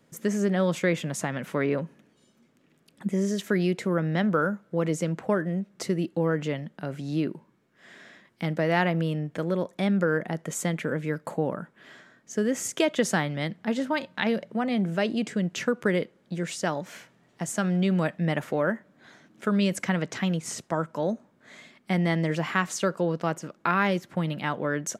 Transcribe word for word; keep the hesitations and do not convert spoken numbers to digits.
This is an illustration assignment for you. This is for you to remember what is important to the origin of you. And by that I mean the little ember at the center of your core. So this sketch assignment, I just want I want to invite you to interpret it yourself as some new metaphor. For me, it's kind of a tiny sparkle. And then there's a half circle with lots of eyes pointing outwards